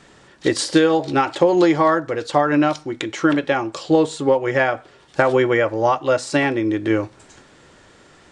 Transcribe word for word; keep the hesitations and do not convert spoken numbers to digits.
It's still not totally hard, but it's hard enough. We can trim it down close to what we have. That way we have a lot less sanding to do.